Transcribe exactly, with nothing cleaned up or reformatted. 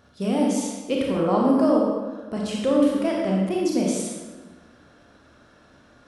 Yes, it were long ago, but you don't forget them things, miss.